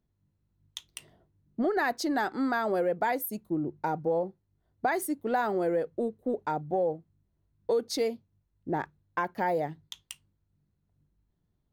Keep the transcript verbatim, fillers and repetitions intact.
Munachinamma nwere báịsikụl abụọ. Báịsikụl a nwere ụkwụ abụọ, oche na aka ya.